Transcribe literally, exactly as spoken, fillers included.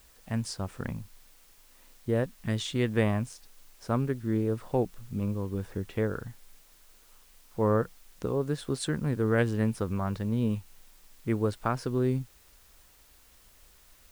and suffering. Yet, as she advanced, some degree of hope mingled with her terror. For, though this was certainly the residence of Montagny, it was possibly